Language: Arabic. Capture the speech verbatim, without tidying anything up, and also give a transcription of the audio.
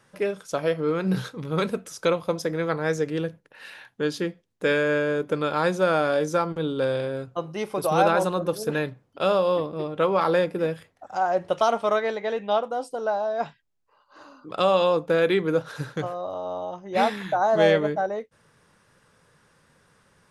كده صحيح، بما ان بما ان التذكرة بخمسة جنيه، فانا عايز اجيلك. ماشي. ت... تن... عايز عايز اعمل آه، تنظيف اسمه ايه ده، ودعابة عايز انضف وتنظيف. سناني. اه اه اه، روق عليا كده يا اخي. آه، انت تعرف الراجل اللي جالي النهارده اصلا؟ لا. اه اه، تقريبا ده. اه يا عم تعالى، مية يا بات مية. عليك.